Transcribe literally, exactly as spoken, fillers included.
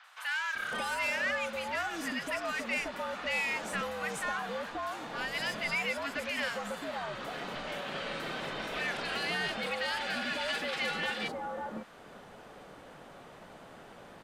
Está rodeada de invitados en este cohete de Sambuesa. Adelante, Leire, cuando quieras. Bueno, estoy rodeada de invitados, pero solamente ahora mismo.